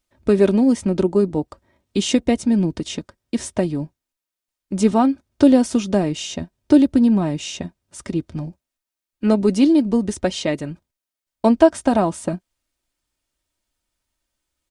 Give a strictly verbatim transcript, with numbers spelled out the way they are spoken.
Повернулась на другой бок, еще пять минуточек, и встаю. Диван, то ли осуждающе, то ли понимающе, скрипнул. Но будильник был беспощаден. Он так старался,